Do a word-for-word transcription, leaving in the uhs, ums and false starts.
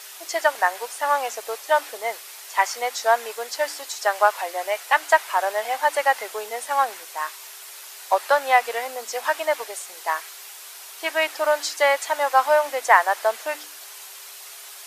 구체적 난국 상황에서도 트럼프는 자신의 주한미군 철수 주장과 관련해 깜짝 발언을 해 화제가 되고 있는 상황입니다. 어떤 이야기를 했는지 확인해 보겠습니다. 티비 토론 취재에 참여가 허용되지 않았던 풀